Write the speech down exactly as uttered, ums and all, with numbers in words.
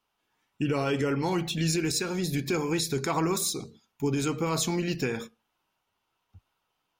Il a également utilisé les services du terroriste Carlos pour des opérations militaires.